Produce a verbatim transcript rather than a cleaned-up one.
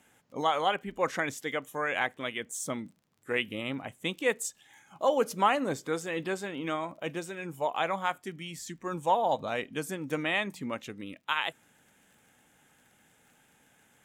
a lot, a lot of people are trying to stick up for it, acting like it's some great game. I think it's, oh, it's mindless. Doesn't it? Doesn't you know? It doesn't involve. I don't have to be super involved. I, it doesn't demand too much of me. I.